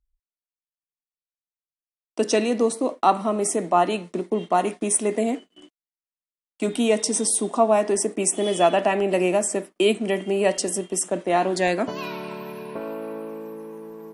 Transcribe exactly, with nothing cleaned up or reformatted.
तो चलिए दोस्तों, अब हम इसे बारीक बिल्कुल बारीक पीस लेते हैं। क्योंकि ये अच्छे से सूखा हुआ है तो इसे पीसने में ज़्यादा टाइम नहीं लगेगा, सिर्फ एक मिनट में ये अच्छे से पीस कर तैयार हो जाएगा।